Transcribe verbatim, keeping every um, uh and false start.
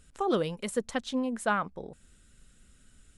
Following is a touching example.